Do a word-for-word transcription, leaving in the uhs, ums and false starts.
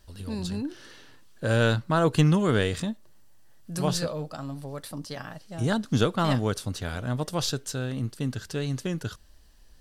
Al die onzin. Mm-hmm. Uh, maar ook in Noorwegen. Doen was ze het... ook aan een woord van het jaar. Ja, ja doen ze ook aan ja. een woord van het jaar. En wat was het uh, in twintig tweeëntwintig?